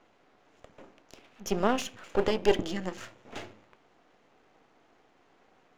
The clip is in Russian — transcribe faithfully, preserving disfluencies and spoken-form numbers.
димаш кудайбергенов